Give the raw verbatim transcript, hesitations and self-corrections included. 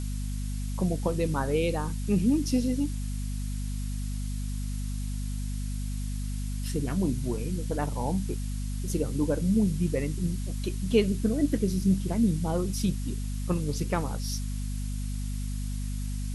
como con- de madera. Ujú, sí, sí, sí. Sería muy bueno, se la rompe. Sería un lugar muy diferente. Que, que definitivamente que se sintiera animado el sitio, con música más